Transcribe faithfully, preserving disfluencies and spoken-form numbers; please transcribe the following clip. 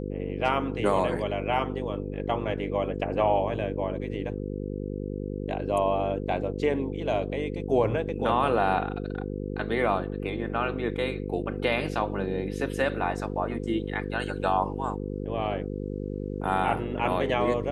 Thì ram thì gọi là, gọi là ram, nhưng mà trong này thì gọi là chả giò hay là gọi là cái gì đó, chả giò chả giò chiên, nghĩ là cái cái cuộn đó, cái cuộn nó đó. Là anh biết rồi, kiểu như nó giống như cái cuộn bánh tráng xong rồi xếp xếp lại xong bỏ vô chiên ăn cho nó giòn giòn đúng không? Đúng rồi. À, ăn ăn rồi, với nhau rất